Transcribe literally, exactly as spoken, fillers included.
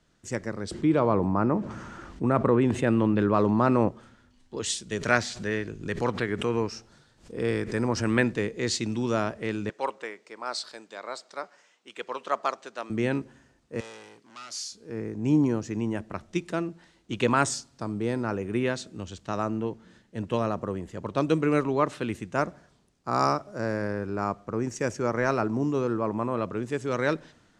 que respira balonmano, una provincia en donde el balonmano, pues detrás del deporte que todos eh, tenemos en mente, es sin duda el deporte que más gente arrastra y que por otra parte también eh, más eh, niños y niñas practican y que más también alegrías nos está dando en toda la provincia. Por tanto, en primer lugar, felicitar a eh, la provincia de Ciudad Real, al mundo del balonmano de la provincia de Ciudad Real,